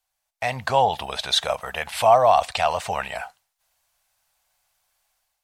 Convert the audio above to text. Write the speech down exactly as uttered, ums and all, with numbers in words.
and gold was discovered in far-off California.